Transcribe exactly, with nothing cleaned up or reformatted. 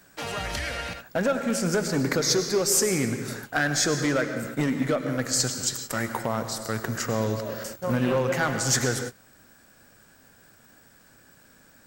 Angelica Houston's interesting because she'll do a scene and she'll be like, you, you got me in like a system, she's very quiet, she's very controlled, and then you roll the cameras and she goes,